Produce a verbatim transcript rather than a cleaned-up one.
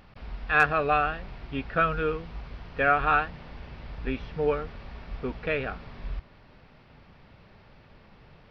Ahalai, Yikonu, Derahai, Lismur, Bukeha.